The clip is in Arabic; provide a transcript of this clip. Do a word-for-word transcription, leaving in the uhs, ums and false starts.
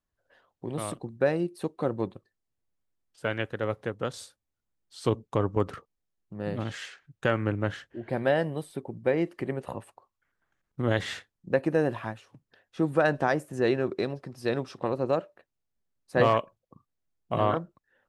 ونص اه، كوباية سكر بودرة. ثانية كده بكتب بس. سكر بودرة. ماشي. ماشي، كمل ماشي. وكمان نص كوباية كريمة خفق. ماشي. ده كده للحشو. شوف بقى انت عايز تزينه بايه، ممكن تزينه بشوكولاتة دارك سايحة. اه. اه. تمام.